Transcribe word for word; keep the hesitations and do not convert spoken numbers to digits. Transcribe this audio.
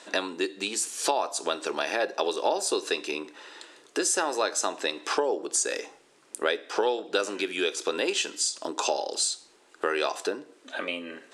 and th these thoughts went through my head, I was also thinking, this sounds like something Pro would say, right? Pro doesn't give you explanations on calls very often. I mean,